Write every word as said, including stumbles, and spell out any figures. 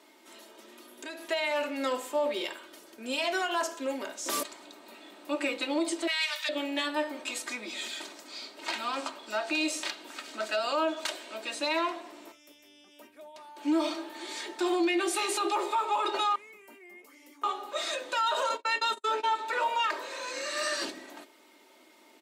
Proternofobia. Miedo a las plumas. Ok, tengo mucha tarea y no tengo nada con qué escribir. ¿No? Lápiz, marcador, lo que sea. No, todo menos eso, por favor, no. no todo menos una pluma.